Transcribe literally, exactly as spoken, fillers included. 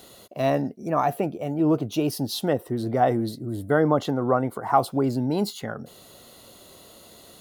And, you know, I think, and you look at Jason Smith, who's a guy who's who's very much in the running for House Ways and Means chairman.